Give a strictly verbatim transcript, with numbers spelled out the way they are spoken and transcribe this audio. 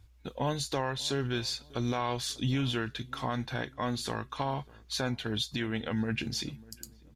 The OnStar service allows users to contact OnStar call centers during emergency.